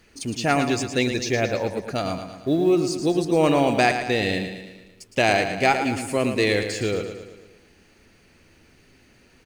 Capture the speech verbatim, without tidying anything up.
some challenges and things that you had to overcome. What was what was going on back then that got you from there to